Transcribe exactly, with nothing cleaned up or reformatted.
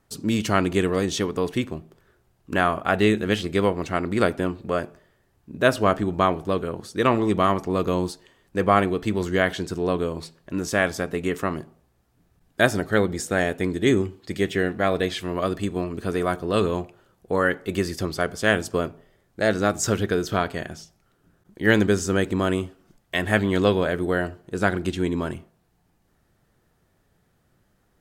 me trying to get a relationship with those people. Now, I did eventually give up on trying to be like them, but that's why people bond with logos. They don't really bond with the logos. They're bonding with people's reaction to the logos and the status that they get from it. That's an incredibly sad thing to do, to get your validation from other people because they like a logo or it gives you some type of status, but that is not the subject of this podcast. You're in the business of making money, and having your logo everywhere is not going to get you any money.